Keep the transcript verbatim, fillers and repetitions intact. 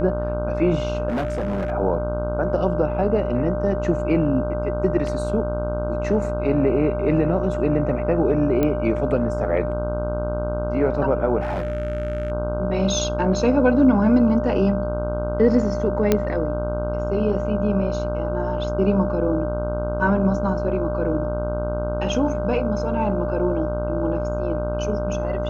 ما فيش مكسب من الحوار. فأنت أفضل حاجة إن أنت تشوف إيه ال ت تدرس السوق وتشوف إيه اللي إيه إيه اللي ناقص وإيه اللي أنت محتاجه وإيه اللي إيه يُفضّل نستبعده. دي يعتبر أول حاجة. ماشي، أنا شايفة برضه إنه مهم إن أنت إيه، تدرس السوق كويس أوي. say يا سيدي ماشي أنا هاشتري مكرونة، هاعمل مصنع سوري مكرونة، أشوف باقي مصانع المكرونة المنافسين، أشوف مش عارف